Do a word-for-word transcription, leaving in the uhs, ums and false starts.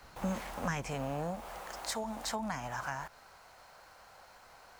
หมายถึงช่วงช่วงไหนเหรอคะ